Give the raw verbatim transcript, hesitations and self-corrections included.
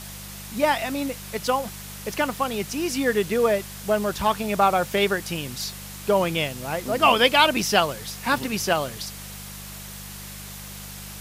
Yeah, I mean, it's all it's kind of funny. It's easier to do it when we're talking about our favorite teams going in, right? Like, oh, they got to be sellers. Have to be sellers.